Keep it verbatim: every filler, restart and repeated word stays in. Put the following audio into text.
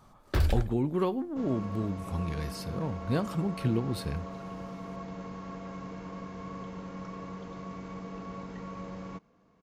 어, 그 얼굴하고 뭐, 뭐 관계가 있어요? 그냥 한번 길러보세요.